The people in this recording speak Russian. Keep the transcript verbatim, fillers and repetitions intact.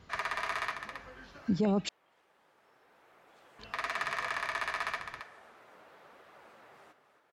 Я вообще...